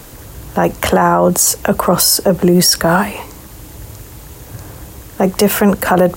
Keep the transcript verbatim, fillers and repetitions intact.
like clouds across a blue sky, like different colored